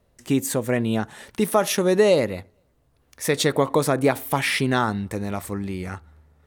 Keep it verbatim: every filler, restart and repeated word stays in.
schizofrenia. Ti faccio vedere se c'è qualcosa di affascinante nella follia.